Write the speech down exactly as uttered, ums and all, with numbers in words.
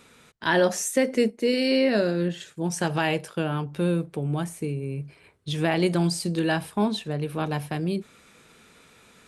Alors cet été, euh, je- bon, ça va être un peu, pour moi, c'est, je vais aller dans le sud de la France, je vais aller voir la famille.